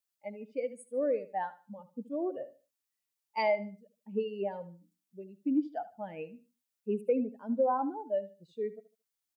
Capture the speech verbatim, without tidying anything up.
and he shared a story about Michael Jordan. And he, um, when he finished up playing, he's been with Under Armour, the, the shoe